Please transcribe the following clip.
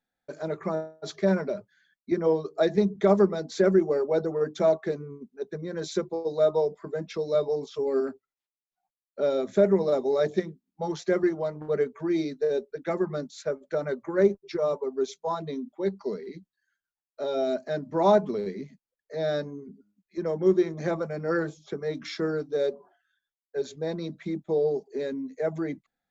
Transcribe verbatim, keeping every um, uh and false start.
and across Canada. You know, I think governments everywhere, whether we're talking at the municipal level, provincial levels, or uh, federal level, I think most everyone would agree that the governments have done a great job of responding quickly uh, and broadly, and, you know, moving heaven and earth to make sure that as many people in every